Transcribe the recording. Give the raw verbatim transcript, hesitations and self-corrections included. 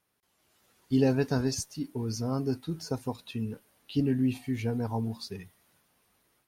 Il avait investi aux Indes toute sa fortune, qui ne lui fut jamais remboursée.